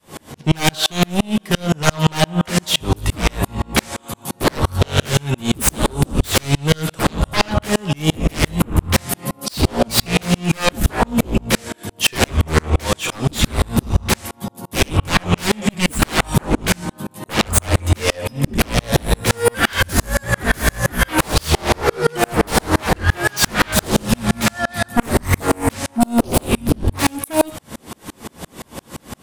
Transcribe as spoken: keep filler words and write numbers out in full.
那是一个浪漫的秋天，我和你走进了童话的里面，轻轻的风吹过我窗前，一旁美丽的草在天边。